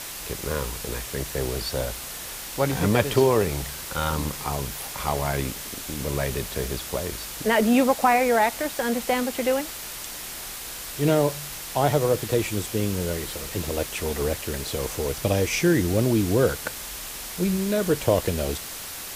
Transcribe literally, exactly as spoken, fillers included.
it now, and I think there was a, what do you a maturing um, of how I related to his plays. Now, do you require your actors to understand what you're doing? You know, I have a reputation as being a very sort of intellectual director and so forth, but I assure you, when we work, we never talk in those